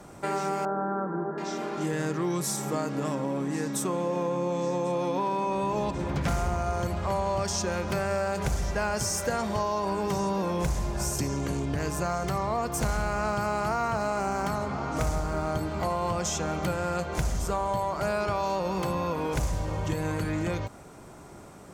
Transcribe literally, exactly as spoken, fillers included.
یه روز فدای تو، من عاشق دسته ها سینه زناتم، من عاشق زائرا گریه